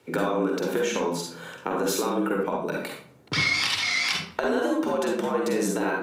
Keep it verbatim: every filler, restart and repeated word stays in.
government officials of the Islamic Republic. Another important point is that